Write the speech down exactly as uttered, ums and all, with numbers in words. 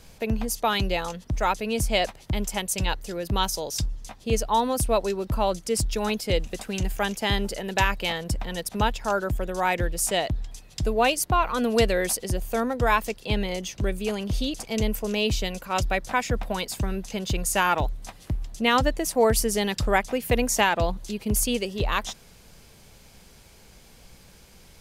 dropping his spine down, dropping his hip, and tensing up through his muscles. He is almost what we would call disjointed between the front end and the back end, and it's much harder for the rider to sit. The white spot on the withers is a thermographic image revealing heat and inflammation caused by pressure points from a pinching saddle. Now that this horse is in a correctly fitting saddle, you can see that he actually